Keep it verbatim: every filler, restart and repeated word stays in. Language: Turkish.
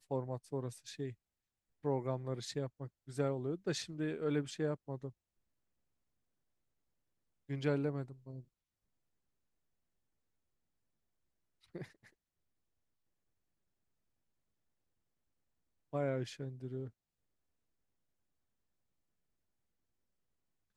formatı orası şey. Programları şey yapmak güzel oluyordu da şimdi öyle bir şey yapmadım. Güncellemedim ben. Bayağı üşendiriyor.